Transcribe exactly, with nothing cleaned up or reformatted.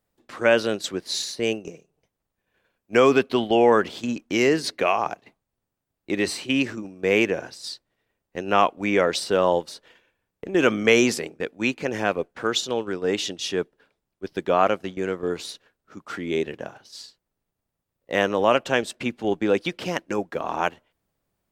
presence with singing. Know that the Lord, he is God. It is he who made us and not we ourselves. Isn't it amazing that we can have a personal relationship with the God of the universe who created us? And a lot of times people will be like, you can't know God.